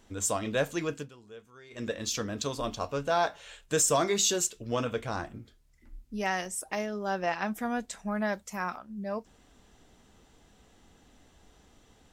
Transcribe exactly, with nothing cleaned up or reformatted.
the song, and definitely with the delivery and the instrumentals on top of that, the song is just one of a kind. Yes, I love it. I'm from a torn up town. Nope.